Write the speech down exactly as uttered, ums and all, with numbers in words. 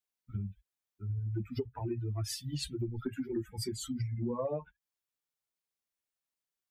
euh, de toujours parler de racisme, de montrer toujours le français de souche du doigt.